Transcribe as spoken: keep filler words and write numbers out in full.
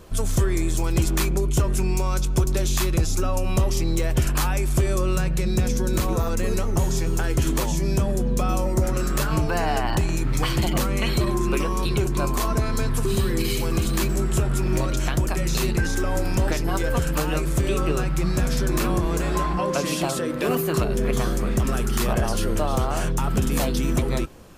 To freeze when these people talk too much, put that shit in slow motion. Yeah, I feel like an astronaut in the ocean. Ay, what you know about rolling down deep when the brain goes numb? You can call that mental freeze when these people talk too much, put that shit in slow motion. Yeah, I feel like an astronaut in the ocean. She say that I'm cool. I'm like, yeah, that's true. I believe G O D.